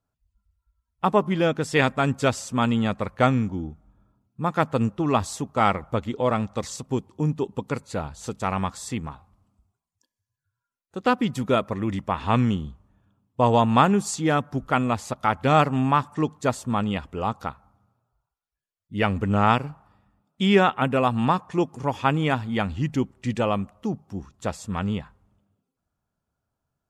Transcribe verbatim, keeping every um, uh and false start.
Apabila kesehatan jasmaninya terganggu, maka tentulah sukar bagi orang tersebut untuk bekerja secara maksimal. Tetapi juga perlu dipahami bahwa manusia bukanlah sekadar makhluk jasmaniah belaka. Yang benar, ia adalah makhluk rohaniah yang hidup di dalam tubuh jasmaniah.